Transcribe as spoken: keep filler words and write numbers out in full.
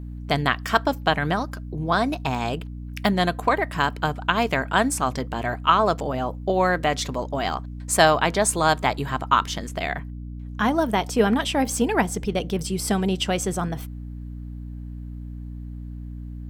then that cup of buttermilk, one egg, and then a quarter cup of either unsalted butter, olive oil, or vegetable oil. So I just love that you have options there. I love that too. I'm not sure I've seen a recipe that gives you so many choices on the